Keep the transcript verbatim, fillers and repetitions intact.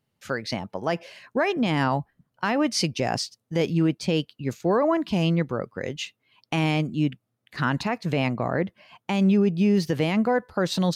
for example. Like right now, I would suggest that you would take your four oh one k and your brokerage and you'd contact Vanguard and you would use the Vanguard Personal